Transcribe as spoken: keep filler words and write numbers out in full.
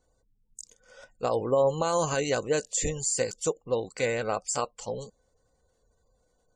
流浪貓喺又一村石竹路嘅垃圾桶